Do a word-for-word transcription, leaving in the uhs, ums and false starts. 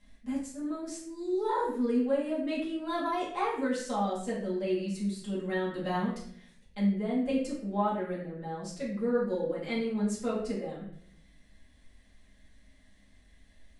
That's the most lovely way of making love I ever saw, said the ladies who stood round about. And then they took water in their mouths to gurgle when anyone spoke to them.